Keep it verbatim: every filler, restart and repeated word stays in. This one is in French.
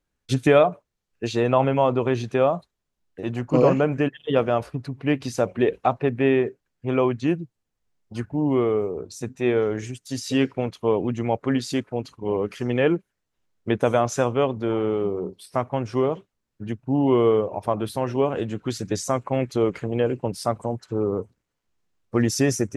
G T A. J'ai énormément adoré G T A. Et du coup, dans le Ouais. même délire, il y avait un free-to-play qui s'appelait A P B Reloaded. Du coup, euh, c'était euh, justicier contre, ou du moins policier contre euh, criminel. Mais tu avais un serveur de cinquante joueurs. Du coup, euh, enfin de cent joueurs. Et du coup, c'était cinquante euh, criminels contre cinquante euh, policiers.